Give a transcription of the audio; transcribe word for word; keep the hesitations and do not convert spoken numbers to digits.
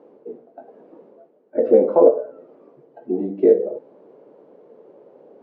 I can color indicate